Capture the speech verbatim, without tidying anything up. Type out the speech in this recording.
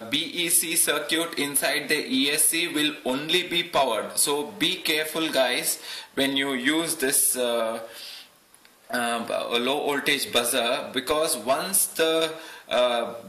B E C circuit inside the E S C will only be powered. So be careful guys when you use this uh, uh, low voltage buzzer, because once the uh,